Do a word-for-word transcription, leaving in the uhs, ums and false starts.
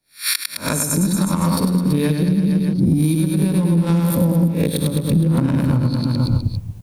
Als Unterart werden neben der Normalform etwa vier Eingangsdaten.